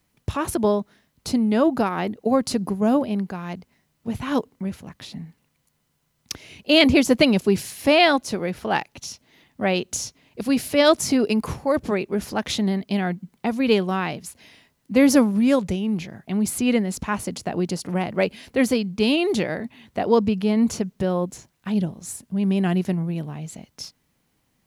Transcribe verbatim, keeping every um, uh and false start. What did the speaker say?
possible to know God or to grow in God without reflection. And here's the thing, if we fail to reflect, right, if we fail to incorporate reflection in, in our everyday lives, there's a real danger, and we see it in this passage that we just read, right? There's a danger that we'll begin to build idols. We may not even realize it.